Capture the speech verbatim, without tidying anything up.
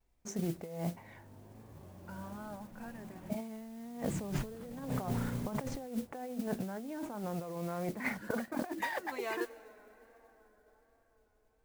すぎて、ああわかるね、えー、そうそれでなんか私は一体何屋さんなんだろうなみたいな全部やる